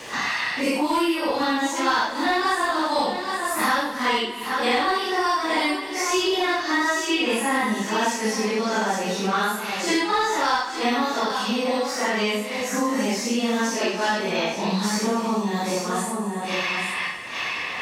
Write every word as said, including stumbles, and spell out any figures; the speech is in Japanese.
で、こういうお話は田中さんの本さんかい柳が語る不思議な話でさらに詳しく知ることができます。出版社は大和慶読社です。すごくね不思議な話がいっぱいあってね面白い本になっています。